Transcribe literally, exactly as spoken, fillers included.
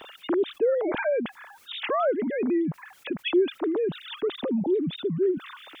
He's still wet, striving, I mean, to pierce the mist for some glimpse of this.